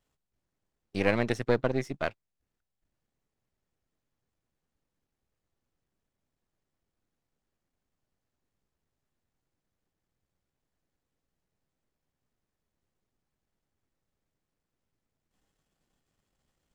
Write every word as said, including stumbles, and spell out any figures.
Y realmente se puede participar.